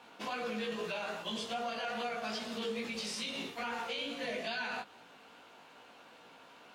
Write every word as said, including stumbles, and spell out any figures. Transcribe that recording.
para o primeiro lugar. Vamos trabalhar agora a partir de dois mil e vinte e cinco para entregar